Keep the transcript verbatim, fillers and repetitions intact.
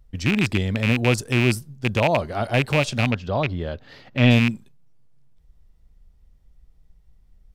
Judy's game, and it was it was the dog. I, I questioned how much dog he had, and